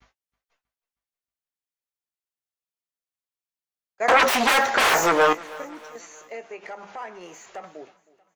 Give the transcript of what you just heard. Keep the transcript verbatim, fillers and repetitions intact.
Короче, я отказываюсь сотрудничать с этой компанией с тобой.